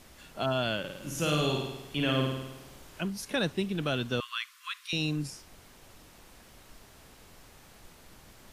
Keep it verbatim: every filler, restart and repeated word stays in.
Uh, so, you know, I'm just kind of thinking about it though, like what games